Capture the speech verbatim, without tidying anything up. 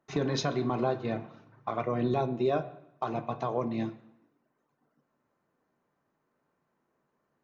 Expediciones al Himalaya, a Groenlandia, a la Patagonia.